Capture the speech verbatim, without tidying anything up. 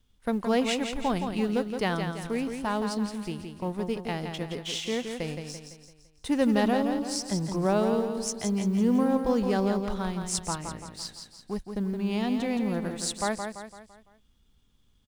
From Glacier Point you look down three thousand feet over the edge of its sheer face to the meadows and groves and innumerable yellow pine spires, with the meandering river sparkling